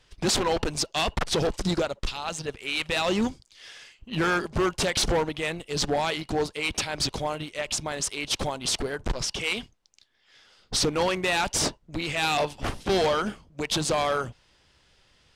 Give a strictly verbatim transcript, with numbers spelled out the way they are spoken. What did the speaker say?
This one opens up, so hopefully you got a positive A value. Your vertex form again is y equals a times the quantity x minus h quantity squared plus k. So knowing that, we have four, which is our